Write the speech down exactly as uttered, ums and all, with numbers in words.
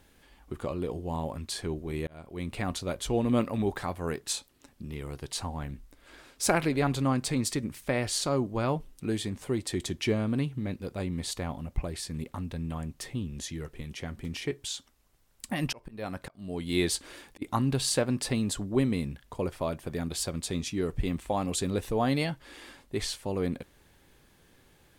we've got a little while until we uh, we encounter that tournament, and we'll cover it nearer the time. Sadly, the under nineteens didn't fare so well. Losing three two to Germany meant that they missed out on a place in the under nineteens European Championships. And dropping down a couple more years, the under seventeens women qualified for the under seventeens European finals in Lithuania. This following